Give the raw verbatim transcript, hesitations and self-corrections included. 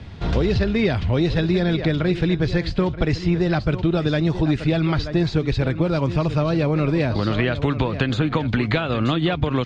Hoy es el día, hoy es el día en el que el rey Felipe sexto preside la apertura del año judicial más tenso que se recuerda. Gonzalo Zavalla, buenos días. Buenos días, Pulpo. Tenso y complicado, no ya por los